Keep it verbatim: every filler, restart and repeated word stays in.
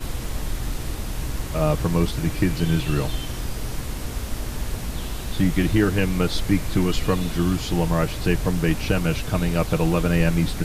uh, for most of the kids in Israel. So you could hear him uh, speak to us from Jerusalem, or I should say from Beit Shemesh, coming up at eleven A M Eastern